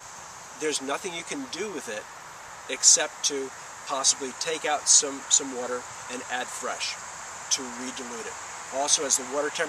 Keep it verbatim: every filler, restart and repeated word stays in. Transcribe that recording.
there's nothing you can do with it except to possibly take out some, some water and add fresh to re-dilute it. Also, as the water temperature